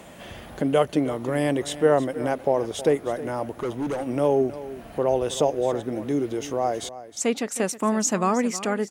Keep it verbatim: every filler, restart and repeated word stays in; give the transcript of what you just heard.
conducting a grand experiment in that part of the state right now because we don't know what all this salt water is going to do to this rice. Sachuk says farmers have already started